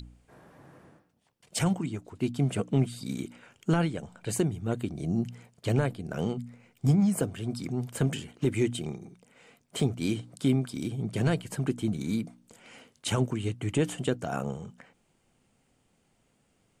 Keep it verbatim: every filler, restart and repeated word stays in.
장구리의 고대 김정은이 라리양 레스미마게닌 야나기낭 닌니점 링기 참지 레뷰징 팅디 김기 야나기 참지티니 장구리의 dü제 천자당